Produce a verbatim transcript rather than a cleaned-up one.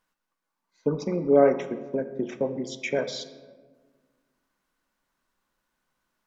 Something bright reflected from his chest.